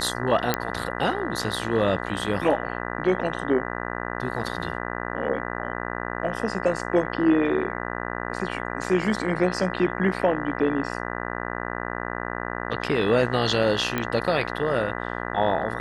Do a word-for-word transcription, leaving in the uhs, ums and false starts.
soit un contre un ou ça se joue à plusieurs? Non, deux contre deux. Deux contre deux. Ouais. En soi, c'est un sport qui est... C'est c'est juste une version qui est plus fun du tennis. Ok, ouais, non, je, je suis d'accord avec toi. euh, En, en